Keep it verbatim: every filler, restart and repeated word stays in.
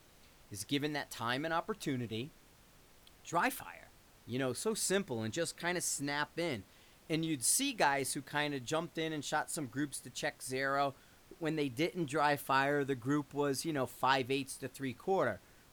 is given that time and opportunity, dry fire. You know, so simple and just kind of snap in. And you'd see guys who kind of jumped in and shot some groups to check zero. When they didn't dry fire, the group was, you know, five eighths to three quarter.